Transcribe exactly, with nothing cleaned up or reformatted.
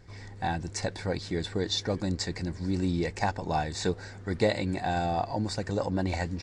Uh, the tips right here is where it's struggling to kind of really uh, capitalize. So we're getting uh, almost like a little mini hidden